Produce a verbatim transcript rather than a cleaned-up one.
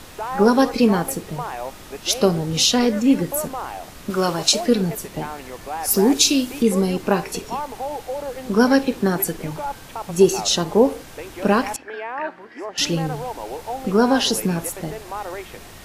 Глава тринадцатая. Что нам мешает двигаться? Глава четырнадцатая. Случаи из моей практики. Глава пятнадцатая. десять шагов. Практика мышления. Глава шестнадцатая.